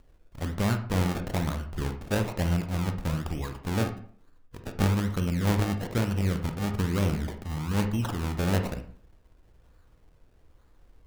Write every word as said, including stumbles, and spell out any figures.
Pagkat down the corner, you'll walk down on the corner doors below. At the corners of the northern extremity of the outer road, and northeast of the direction.